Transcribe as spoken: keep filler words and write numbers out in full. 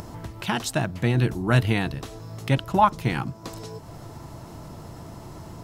Catch that bandit red-handed. Get Clock Cam.